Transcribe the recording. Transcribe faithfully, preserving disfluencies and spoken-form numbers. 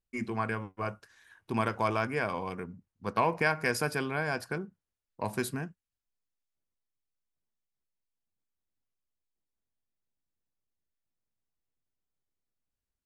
कि तुम्हारी बात, तुम्हारा कॉल आ गया। और बताओ क्या कैसा चल रहा है आजकल ऑफिस में।